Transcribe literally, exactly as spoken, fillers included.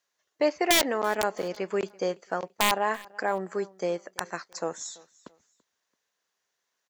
Beth yw'r enw a roddir i fwydydd fel bara, grawnfwydydd a thatws?